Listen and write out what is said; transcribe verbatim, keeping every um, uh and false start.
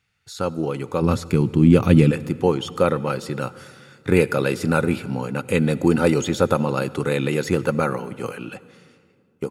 Savua, joka laskeutui ja ajelehti pois karvaisina, riekaleisina rihmoina ennen kuin hajosi satamalaitureille ja sieltä Barrowjoelle.